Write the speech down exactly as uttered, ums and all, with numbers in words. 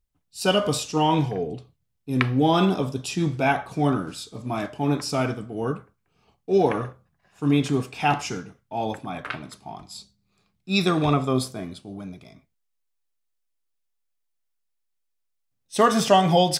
set up a stronghold in one of the two back corners of my opponent's side of the board, or for me to have captured all of my opponent's pawns. Either one of those things will win the game. Swords and Strongholds